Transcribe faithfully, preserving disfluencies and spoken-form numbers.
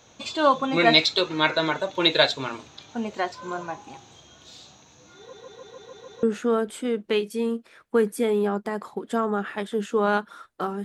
Next Puneeth next ಮಾಡ್ತಾ ಮಾಡ್ತಾ ಪುನೀತ್ ರಾಜ್ಕುಮಾರ್ ಪುನೀತ್ ರಾಜ್ಕುಮಾರ್ ಮಾಡ್ತೀಯ. 是说去北京会建议要戴口罩吗？还是说呃